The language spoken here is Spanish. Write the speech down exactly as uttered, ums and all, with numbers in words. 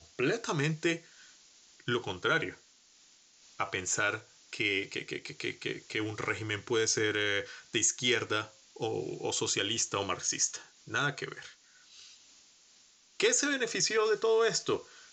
completamente lo contrario a pensar que, que, que, que, que, que un régimen puede ser eh, de izquierda o, o socialista o marxista. Nada que ver. ¿Qué se benefició de todo esto?